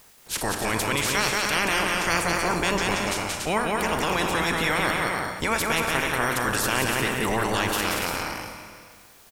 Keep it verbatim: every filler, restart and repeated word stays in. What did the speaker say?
Score points when you shop, dine out, travel, or binge watch, or get a low end from A P R. U S Bank credit cards were designed to fit your lifestyle.